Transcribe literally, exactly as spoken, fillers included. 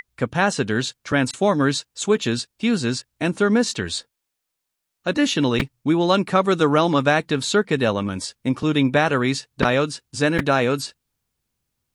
capacitors, transformers, switches, fuses, and thermistors. Additionally, we will uncover the realm of active circuit elements, including batteries, diodes, Zener diodes,